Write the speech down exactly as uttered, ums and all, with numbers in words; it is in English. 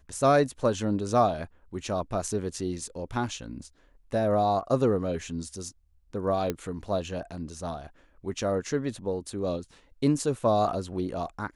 Besides pleasure and desire, which are passivities or passions, there are other emotions des- derived from pleasure and desire, which are attributable to us insofar as we are acting